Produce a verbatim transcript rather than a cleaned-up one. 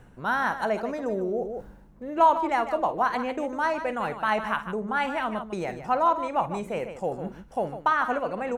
มากอะไรก็ไม่รู้รอบที่แล้วก็บอกว่าอันนี้ดูไหม้ไปหน่อยปลายผักดูไหม้ให้เอามาเปลี่ยนพอรอบนี้บอกมีเศษผมผมป้าเขาเลยบอกก็ไม่รู้